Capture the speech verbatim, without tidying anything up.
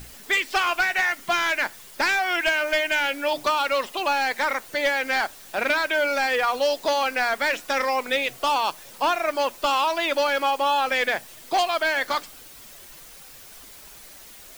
Visa vedenpään! Täydellinen nukahdus tulee Kärppien rädylle ja Lukon Westerholm niittaa armottaa alivoimamaalin kolme kaksi.